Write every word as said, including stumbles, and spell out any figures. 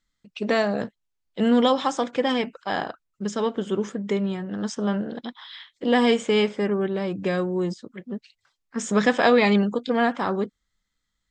كده، انه لو حصل كده هيبقى بسبب ظروف الدنيا، ان مثلا اللي هيسافر واللي هيتجوز واللي... بس بخاف قوي يعني من كتر ما انا اتعودت.